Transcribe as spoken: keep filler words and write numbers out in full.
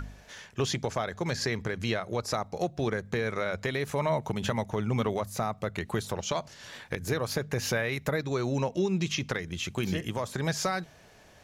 Lo si può fare come sempre via WhatsApp oppure per telefono. Cominciamo col numero WhatsApp, che questo lo so, è zero sette sei tre due uno uno uno uno tre zero, quindi sì. I vostri messaggi.